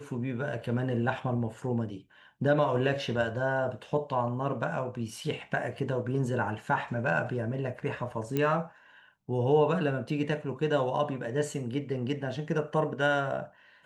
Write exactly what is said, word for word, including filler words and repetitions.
بيه بقى كمان اللحمة المفرومة دي. ده ما اقولكش بقى، ده بتحطه على النار بقى وبيسيح بقى كده وبينزل على الفحم بقى، بيعمل لك ريحة فظيعة. وهو بقى لما بتيجي تاكله كده هو اه بيبقى دسم جدا جدا، عشان كده الطرب ده